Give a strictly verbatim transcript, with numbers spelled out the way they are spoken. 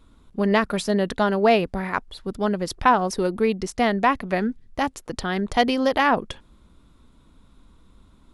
When Nackerson had gone away, perhaps, with one of his pals who agreed to stand back of him, that's the time Teddy lit out.